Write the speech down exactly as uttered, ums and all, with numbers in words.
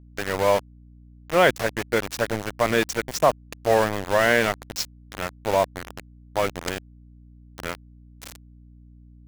thinking, well, it only take me thirty seconds if I need to. If it starts pouring with rain, I can just, you know, pull up and close the lid. You know.